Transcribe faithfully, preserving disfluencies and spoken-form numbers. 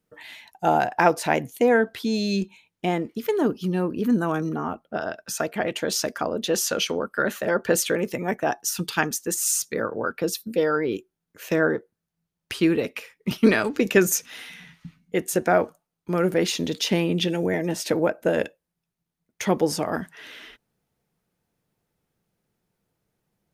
uh, outside therapy. And even though, you know, even though I'm not a psychiatrist, psychologist, social worker, a therapist, or anything like that, sometimes this spirit work is very therapeutic, you know, because it's about motivation to change and awareness to what the troubles are.